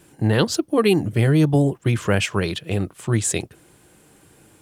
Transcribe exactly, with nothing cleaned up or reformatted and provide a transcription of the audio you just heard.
now supporting variable refresh rate and FreeSync.